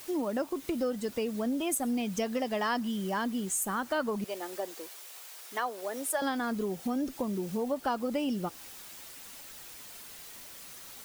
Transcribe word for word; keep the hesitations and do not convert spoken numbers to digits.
ಈ ಒಡ ಹುಟ್ಟಿದವ್ರ ಜೊತೆ ಒಂದೇ ಸಮನೆ ಜಗಳಗಳಾಗಿ ಆಗಿ ಸಾಕಾಗೋಗಿದೆ ನಂಗಂತೂ. ನಾವು ಒಂದ್ಸಲನಾದ್ರೂ ಹೊಂದ್ಕೊಂಡು ಹೋಗೋಕ್ಕಾಗೋದೇ ಇಲ್ವಾ?